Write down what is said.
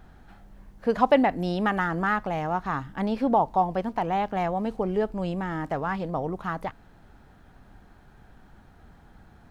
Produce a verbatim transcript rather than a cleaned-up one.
คือเขาเป็นแบบนี้มานานมากแล้วอะค่ะอันนี้คือบอกกองไปตั้งแต่แรกแล้วว่าไม่ควรเลือกนุ้ยมาแต่ว่าเห็นบอกว่าลูกค้าจะ